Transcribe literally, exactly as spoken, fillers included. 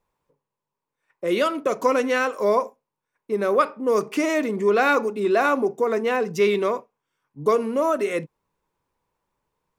e yonta kolonyal o ina watno keeri njulaagu ɗi laamu kolonyal jeyno gonnooɗi e